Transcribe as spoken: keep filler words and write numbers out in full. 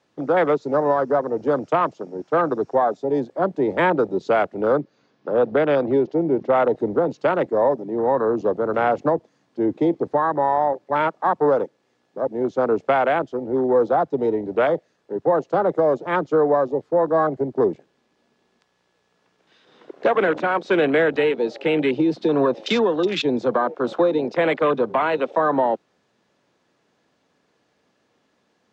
Davis and Illinois Governor Jim Thompson returned to the Quad Cities empty-handed this afternoon. They had been in Houston to try to convince Tenneco, the new owners of International, to keep the Farmall plant operating. But News Center's Pat Anson, who was at the meeting today, reports Tenneco's answer was a foregone conclusion. Governor Thompson and Mayor Davis came to Houston with few illusions about persuading Tenneco to buy the Farmall